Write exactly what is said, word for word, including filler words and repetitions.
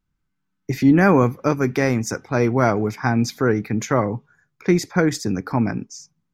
If you know of other games that play well with hands-free control, please post in the comments.